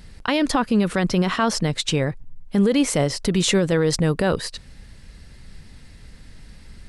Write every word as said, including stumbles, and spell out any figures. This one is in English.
I am talking of renting a house next year, and Liddy says to be sure there is no ghost.